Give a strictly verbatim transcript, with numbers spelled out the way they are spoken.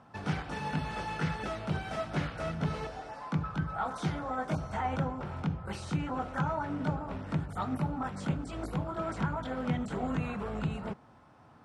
保持我的态度，维系我高温度，放纵吧前进速度，朝着远处一步一步。